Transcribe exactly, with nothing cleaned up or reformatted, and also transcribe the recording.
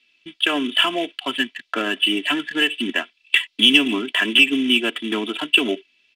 일 점 삼오 퍼센트까지 상승을 했습니다. 이 년물 단기금리 같은 경우도 삼 점 오